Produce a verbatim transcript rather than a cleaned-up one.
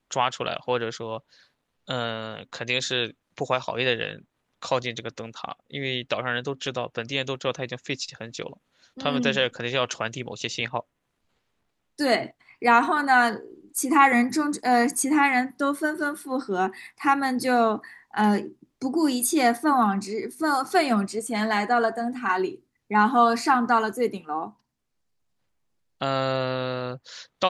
抓出来，或者说，嗯，肯定是不怀好意的人靠近这个灯塔，因为岛上人都知道，本地人都知道它已经废弃很久了，他们在这儿嗯，肯定是要传递某些信号。对。然后呢，其他人中呃，其他人都纷纷附和，他们就呃不顾一切，奋往直奋奋勇直前，来到了灯塔里，然后上到了最顶楼。呃，到